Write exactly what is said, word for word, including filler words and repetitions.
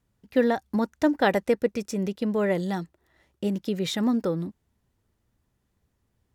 ക്കുള്ള മൊത്തം കടത്തെപ്പറ്റി ചിന്തിക്കുമ്പോഴെല്ലാം എനിക്ക് വിഷമം തോന്നും.